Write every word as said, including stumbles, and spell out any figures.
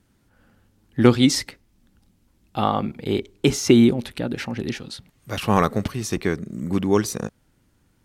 le risque euh, et essayer en tout cas de changer des choses. Bah, je crois qu'on l'a compris, c'est que Good Walls,